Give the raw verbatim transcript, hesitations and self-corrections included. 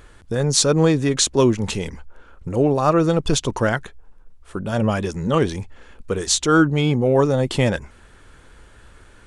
Then suddenly the explosion came, no louder than a pistol crack, for dynamite isn't noisy, but it stirred me more than a cannon.